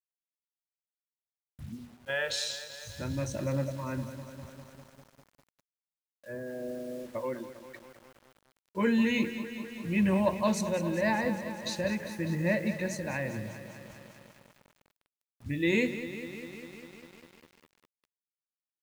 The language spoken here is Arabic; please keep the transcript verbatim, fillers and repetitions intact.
ماشي. استنى اسال انا بقى عندي. أه هقول لك. قول لي مين هو اصغر لاعب شارك في نهائي كاس العالم؟ بيليه